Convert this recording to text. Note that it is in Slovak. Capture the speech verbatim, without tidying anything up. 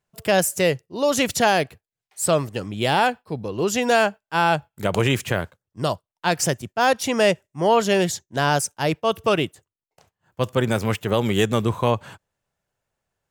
podcaste Luživčák. Som v ňom ja, Kubo Lužina a... Gabo Živčák. No, ak sa ti páčime, môžeš nás aj podporiť. Podporiť nás môžete veľmi jednoducho.